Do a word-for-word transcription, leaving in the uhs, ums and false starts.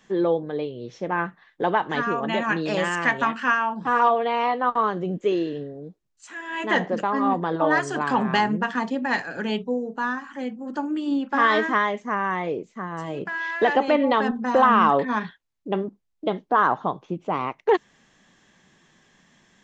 ลมอะไรอย่างงี้ใช่ป่ะแล้วแบบหมายถึงว่าเด็กมีหน้าเนี่ยเข้าแน่นอนจริงๆใช่แต่จะต้องเอามาลงล่าสุดของแบมปะคะที่แบบเรดบูลป่ะเรดบูลต้องมีป่ะใช่ใช่ใช่ใช่แล้วก็เป็นน้ำเปล่าน้ำน้ำเปล่าของพี่แจ็ค